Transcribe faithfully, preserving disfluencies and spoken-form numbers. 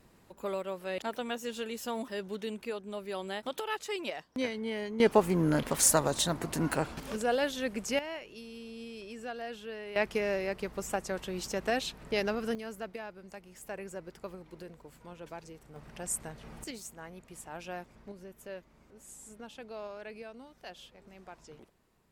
kolorowej. Natomiast jeżeli są budynki odnowione, no to raczej nie. Nie, nie, nie powinny powstawać na budynkach. Zależy gdzie i, i zależy jakie, jakie postacie oczywiście też. Nie, na pewno nie ozdabiałabym takich starych, zabytkowych budynków. Może bardziej te nowoczesne. Coś znani pisarze, muzycy z naszego regionu też jak najbardziej.